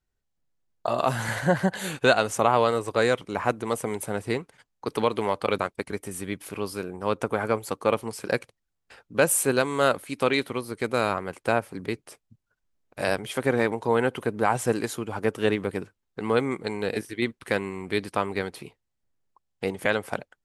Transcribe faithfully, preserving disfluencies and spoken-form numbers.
اه. لا انا الصراحه وانا صغير لحد مثلا من سنتين كنت برضو معترض عن فكره الزبيب في الرز، ان هو تاكل حاجه مسكره في نص الاكل. بس لما في طريقه رز كده عملتها في البيت، آه، مش فاكر هي مكوناته كانت بالعسل الاسود وحاجات غريبه كده. المهم ان الزبيب كان بيدي طعم جامد فيه، يعني فعلا فرق.